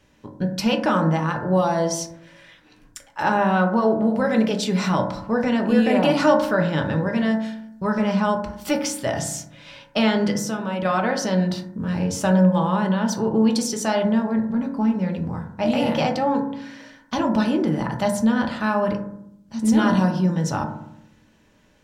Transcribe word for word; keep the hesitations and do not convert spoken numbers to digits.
take on that was, uh, well, well, we're going to get you help. We're going to we're yeah. going to get help for him, and we're going to we're going to help fix this. And so my daughters and my son-in-law and us, we just decided, no, we're we're not going there anymore. I, yeah. I, I don't I don't buy into that. That's not how it. That's no. not how humans operate.